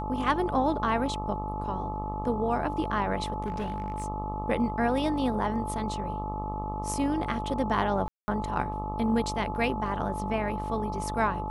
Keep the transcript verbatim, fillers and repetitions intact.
We have an old Irish book called The War of the Irish with the Danes, written early in the eleventh century, soon after the Battle of Clontarf, in which that great battle is very fully described.